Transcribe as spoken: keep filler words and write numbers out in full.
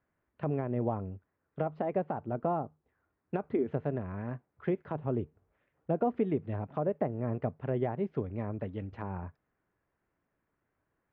ทำงานในวังรับใช้กษัตริย์แล้วก็นับถือศาสนาคริสต์คาทอลิกแล้วก็ฟิลิปเนี่ยครับเขาได้แต่งงานกับภรรยาที่สวยงามแต่เย็นชา